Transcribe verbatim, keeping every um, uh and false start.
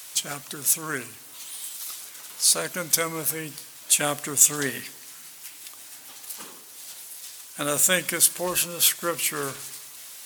chapter three. Second Timothy chapter three. And I think this portion of Scripture